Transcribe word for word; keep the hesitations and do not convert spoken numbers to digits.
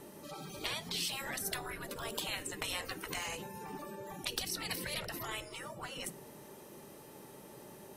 And share a story with my kids at the end of the day. It gives me the freedom to find new ways